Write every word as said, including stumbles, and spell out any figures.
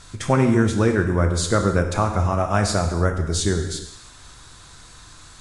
Twenty years later do I discover that Takahata Isao directed the series.